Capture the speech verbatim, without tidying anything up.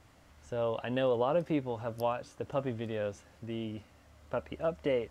So I know a lot of people have watched the puppy videos, the puppy update,